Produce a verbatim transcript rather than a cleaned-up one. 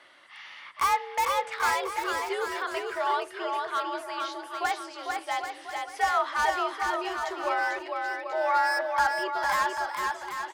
And many times we do come across these conversations, questions that, so how do you commute to work, or uh, people ask,